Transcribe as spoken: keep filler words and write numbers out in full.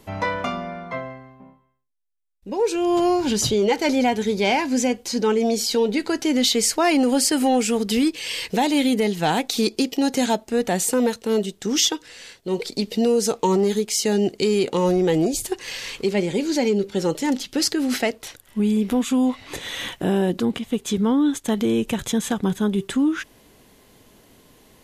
Bonjour, je suis Nathalie Ladrière, vous êtes dans l'émission Du côté de chez soi et nous recevons aujourd'hui Valérie Delva qui est hypnothérapeute à Saint-Martin-du-Touche, donc hypnose en Erickson et en humaniste. Et Valérie, vous allez nous présenter un petit peu ce que vous faites. Oui, bonjour. Euh, donc effectivement, installé quartier Saint-Martin-du-Touche,